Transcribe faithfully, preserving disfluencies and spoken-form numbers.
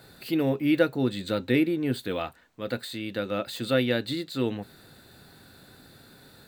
昨日飯田浩司ザ・デイリーニュースでは、私飯田が取材や事実をも